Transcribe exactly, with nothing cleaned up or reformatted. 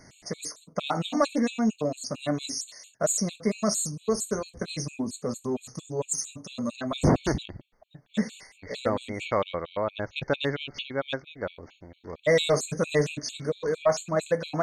você escutar, não Marília Mendonça, né, mas assim, eu tenho umas duas ou três músicas do, do Luan Santana, né, mas então, em Chororó, né, sertanejo antigo é mais legal, assim. É, o sertanejo antigo eu acho mais legal, mas